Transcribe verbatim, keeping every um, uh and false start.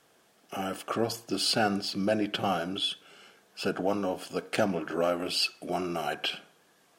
"I've crossed the sands many times," said one of the camel drivers one night.